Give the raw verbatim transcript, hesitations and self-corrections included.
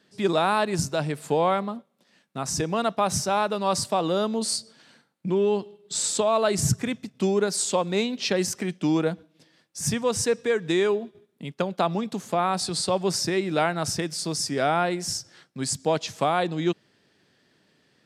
pilares da reforma. Na semana passada nós falamos no sola escritura, somente a escritura. Se você perdeu, então está muito fácil, só você ir lá nas redes sociais, no Spotify, no YouTube.